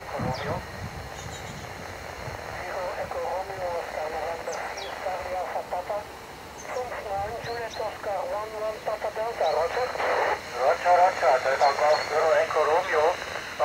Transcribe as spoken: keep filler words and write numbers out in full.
Roger, Roger, Delta Golf Zero Echo Romeo.